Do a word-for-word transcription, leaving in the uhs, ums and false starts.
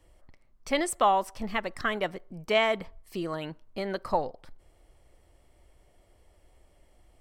Tennis balls can have a kind of dead feeling in the cold.